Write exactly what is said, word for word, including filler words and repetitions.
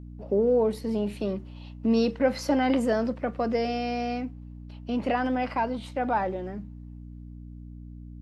cursos, enfim, me profissionalizando para poder entrar no mercado de trabalho, né?